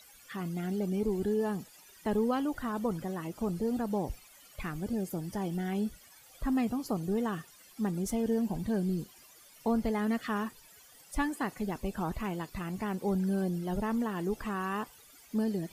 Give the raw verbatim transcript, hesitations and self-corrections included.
ขานนั้นเลยไม่รู้เรื่องแต่รู้ว่าลูกค้าบ่นกันหลายคนเรื่องระบบถามว่าเธอสนใจไหมทำไมต้องสนด้วยล่ะมันไม่ใช่เรื่องของเธอนี่โอนไปแล้วนะคะช่างศักดิ์ขยับไปขอถ่ายหลักฐานการโอนเงินแล้วร่ำลาลูกค้าเมื่อเหลือ